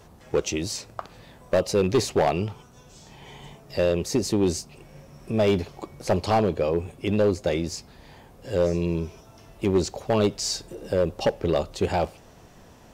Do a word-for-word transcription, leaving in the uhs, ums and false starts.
watches, but um, this one, um, since it was made some time ago, in those days um, it was quite uh, popular to have